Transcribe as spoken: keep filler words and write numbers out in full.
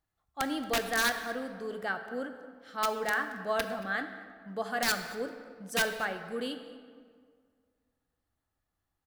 अनि बजारहरू दुर्गापुर, हाउडा, बर्धमान, बहरामपुर, जलपाइगुडी,